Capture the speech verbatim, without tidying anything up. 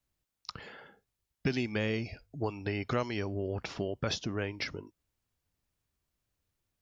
Billy May won the Grammy Award for Best Arrangement.